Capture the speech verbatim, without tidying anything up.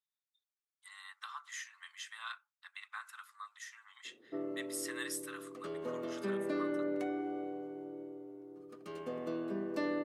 e, daha düşünülmemiş veya ya benim ben tarafından düşünülmemiş ve bir senarist tarafından, bir kurgucu tarafından da